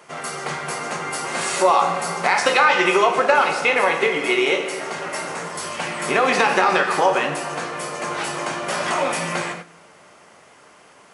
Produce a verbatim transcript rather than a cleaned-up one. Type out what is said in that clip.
Fuck. Ask the guy, did he go up or down? He's standing right there, you idiot. You know he's not down there clubbing.